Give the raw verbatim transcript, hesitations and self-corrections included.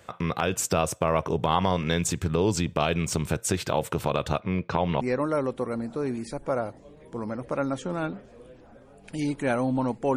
Altstars Barack Obama und Nancy Pelosi Biden zum Verzicht aufgefordert hatten, kaum noch.